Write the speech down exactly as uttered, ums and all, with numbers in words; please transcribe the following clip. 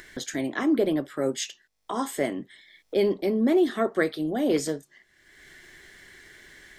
this training, I'm getting approached often in, in many heartbreaking ways of